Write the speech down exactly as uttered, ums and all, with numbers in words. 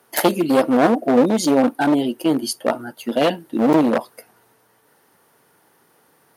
régulièrement au Muséum américain d'histoire naturelle de New York.